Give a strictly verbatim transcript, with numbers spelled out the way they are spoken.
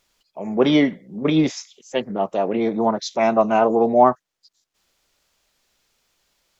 Um, what do you what do you think about that? What do you, you want to expand on that a little more?